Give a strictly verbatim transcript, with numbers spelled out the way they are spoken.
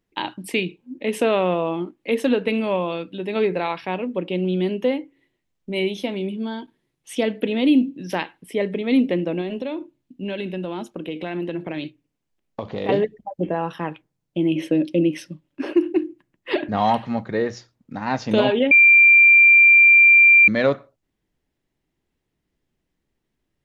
Ah, sí, eso, eso lo tengo, lo tengo que trabajar porque en mi mente me dije a mí misma, si al primer, in- o sea, si al primer intento no entro, no lo intento más porque claramente no es para mí. Ok. Tal vez tenga que trabajar en eso, en eso. No, ¿cómo crees? Nada, si no, Todavía primero